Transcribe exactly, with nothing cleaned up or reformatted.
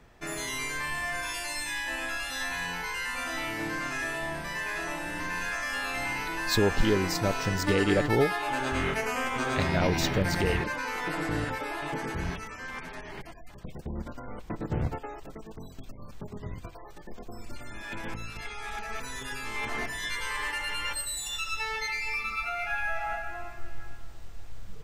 So here it's not transgated at all, and now it's transgated.